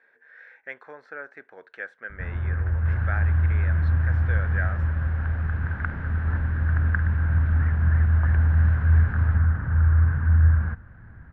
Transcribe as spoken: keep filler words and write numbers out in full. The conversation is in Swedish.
En konservativ podcast med mig, Ronny Berggren, som kan stödjas.